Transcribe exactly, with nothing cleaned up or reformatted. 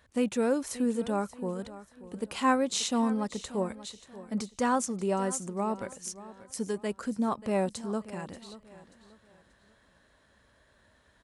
They drove through the dark wood, but the carriage shone like a torch, and it dazzled the eyes of the robbers, so that they could not bear to look at it.